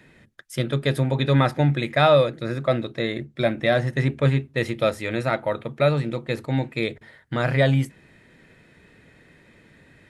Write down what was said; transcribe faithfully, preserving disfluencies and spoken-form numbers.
Siento que es un poquito más complicado, entonces cuando te planteas este tipo de si- de situaciones a corto plazo, siento que es como que más realista